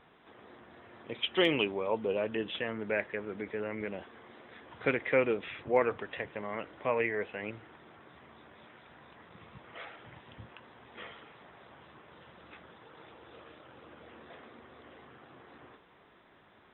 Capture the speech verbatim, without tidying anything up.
extremely well, but I did sand the back of it because I'm going to put a coat of water protectant on it, polyurethane.